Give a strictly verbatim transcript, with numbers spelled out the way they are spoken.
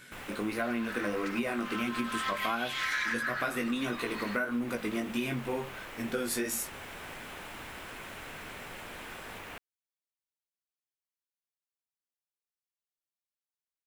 decomisaban y no te la devolvían, no tenían que ir tus papás, los papás del niño al que le compraron nunca tenían tiempo, entonces